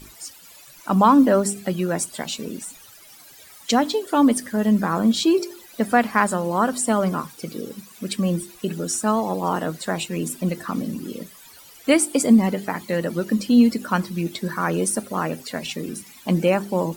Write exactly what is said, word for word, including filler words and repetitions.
among those are U S Treasuries. Judging from its current balance sheet, the Fed has a lot of selling off to do, which means it will sell a lot of Treasuries in the coming year. This is another factor that will continue to contribute to higher supply of Treasuries and therefore